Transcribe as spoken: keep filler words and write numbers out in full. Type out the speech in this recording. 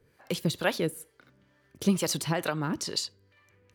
Ich verspreche es. Klingt ja total dramatisch.